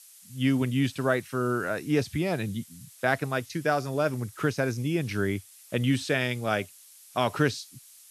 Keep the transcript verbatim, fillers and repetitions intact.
you when you used to write for uh, E S P N, and you, back in like two thousand eleven when Chris had his knee injury, and you saying like, "Oh, Chris,